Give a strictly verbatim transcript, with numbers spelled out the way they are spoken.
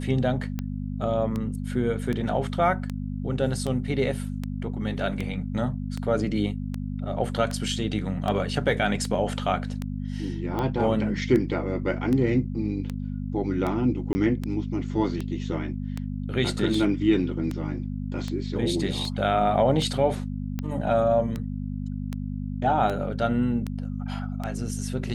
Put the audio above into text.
vielen Dank ähm, für, für den Auftrag. Und dann ist so ein P D F-Dokument angehängt, ne? Das ist quasi die äh, Auftragsbestätigung. Aber ich habe ja gar nichts beauftragt. Ja, da, Und, da stimmt. Aber bei angehängten Formularen, Dokumenten muss man vorsichtig sein. Richtig. Da können dann Viren drin sein. Das ist ja Richtig, oh, ja. da auch nicht drauf. Ähm, ja, dann, also es ist wirklich